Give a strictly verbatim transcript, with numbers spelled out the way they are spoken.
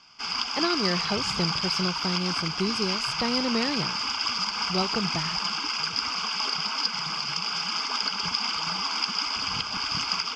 And I'm your host and personal finance enthusiast, Diana Marriott. Welcome back.